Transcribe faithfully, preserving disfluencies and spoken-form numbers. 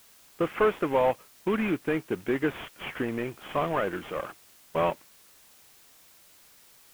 But first of all, who do you think the biggest streaming songwriters are? Well,